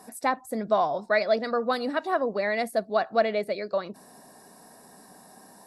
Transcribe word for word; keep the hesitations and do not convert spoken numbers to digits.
steps involve, right? Like number one, you have to have awareness of what, what it is that you're going through.